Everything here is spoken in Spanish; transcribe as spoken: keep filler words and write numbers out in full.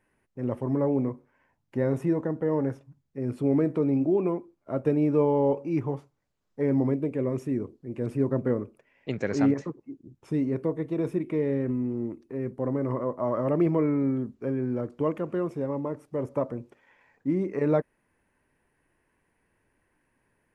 en la Fórmula Uno que han sido campeones, en su momento ninguno ha tenido hijos en el momento en que lo han sido, en que han sido campeones. Y Interesante. esto, sí, ¿y esto qué quiere decir? Que mm, eh, por lo menos a- a- ahora mismo el, el actual campeón se llama Max Verstappen y él